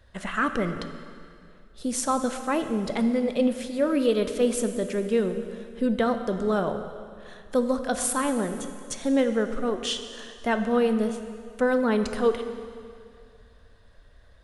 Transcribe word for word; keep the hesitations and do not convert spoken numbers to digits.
have happened. He saw the frightened and then infuriated face of the dragoon who dealt the blow, the look of silent, timid reproach that boy in the fur-lined coat